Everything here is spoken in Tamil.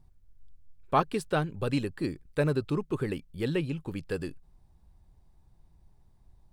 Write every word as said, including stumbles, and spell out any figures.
பாகிஸ்தான் பதிலுக்கு தனது துருப்புகளை எல்லையில் குவித்தது.